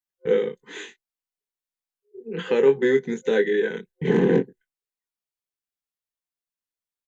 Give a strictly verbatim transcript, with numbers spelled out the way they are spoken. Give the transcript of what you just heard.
آه. خراب بيوت مستعجل يعني.